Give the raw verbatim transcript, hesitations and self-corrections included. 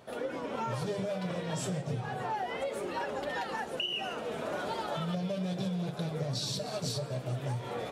Maman Nadine Mukanda, charge la maman.